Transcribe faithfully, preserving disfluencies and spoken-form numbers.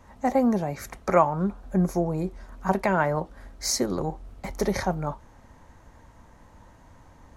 Er enghraifft, bron yn fwy ar gael sylw edrych arno.